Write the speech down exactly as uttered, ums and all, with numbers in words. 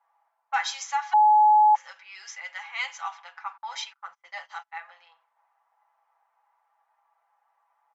but she suffered abuse at the hands of the couple she considered her family.